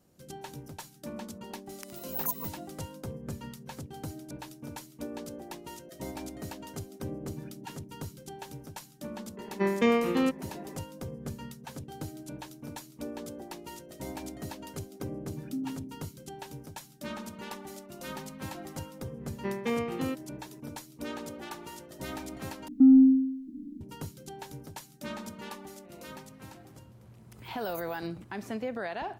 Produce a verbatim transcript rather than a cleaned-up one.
Hello everyone, I'm Cynthia Beretta.